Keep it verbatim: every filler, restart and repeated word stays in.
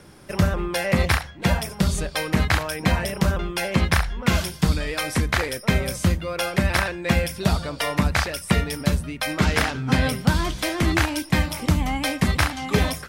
Se unet moina irmammi. Hon är ansiedeti och sigoron är henne. Flakan på matchet sin i mest dit Miami.